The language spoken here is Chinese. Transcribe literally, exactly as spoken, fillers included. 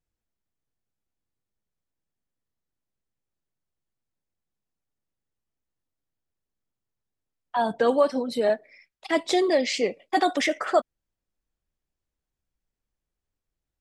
呃，德国同学，他真的是，他倒不是课